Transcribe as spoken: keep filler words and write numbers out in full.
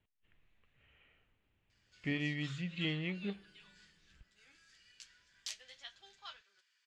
Переведи денег.